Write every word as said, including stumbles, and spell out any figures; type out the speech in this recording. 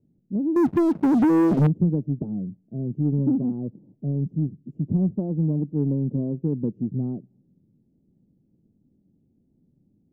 Nobody feels so good. And it turns out she's dying. And she's going to die. And she's, she kind of falls in love with the main character, but she's not